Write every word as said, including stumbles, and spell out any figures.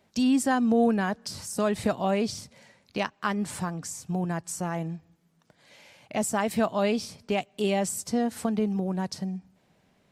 Dieser Monat soll für euch der Anfangsmonat sein. Er sei für euch der erste von den Monaten.